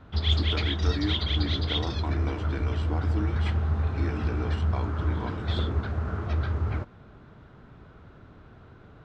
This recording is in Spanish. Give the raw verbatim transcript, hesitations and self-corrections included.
Su territorio limitaba con los de los bártulos y el de los autrigones.